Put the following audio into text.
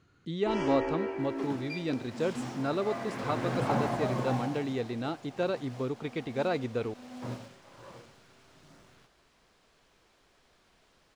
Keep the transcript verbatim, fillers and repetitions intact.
Ian Botham ಮತ್ತು Vivian Richards ನಲವತ್ತು ಸ್ಥಾಪಕ ಸದಸ್ಯರಿದ್ದ ಮಂಡಳಿಯಲ್ಲಿನ ಇತರ ಇಬ್ಬರು ಕ್ರಿಕೆಟಿಗರಾಗಿದ್ದರು.